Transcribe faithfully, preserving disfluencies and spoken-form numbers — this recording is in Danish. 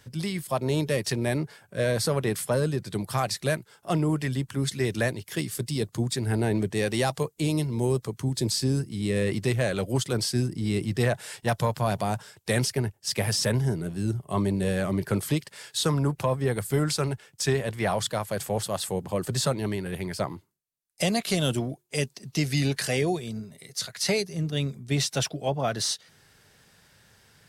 Lige fra den ene dag til den anden, øh, så var det et fredeligt og demokratisk land, og nu er det lige pludselig et land i krig, fordi at Putin han har invaderet det. Jeg er på ingen måde på Putins side i, øh, i det her, eller Ruslands side i, i det her. Jeg påpeger bare, at danskerne skal have sandheden at vide om en, øh, om en konflikt, som nu påvirker følelserne til, at vi afskaffer et forsvarsforbehold. For det er sådan, jeg mener, det hænger sammen. Anerkender du, at det ville kræve en traktatændring, hvis der skulle oprettes